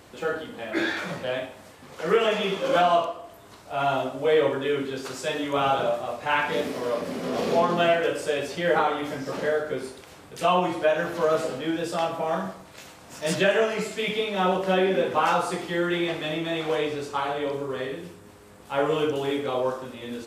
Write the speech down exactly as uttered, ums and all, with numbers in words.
the turkey panel, okay? I really need to develop, uh, way overdue, just to send you out a, a packet or a, a form letter that says here how you can prepare, because it's always better for us to do this on farm. And generally speaking, I will tell you that biosecurity in many, many ways is highly overrated. I really believe God worked in the industry.